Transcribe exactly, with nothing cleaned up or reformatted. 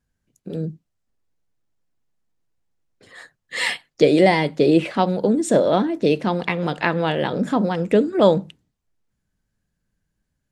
Ừ. Chị là chị không uống sữa, chị không ăn mật ong và lẫn không ăn trứng luôn.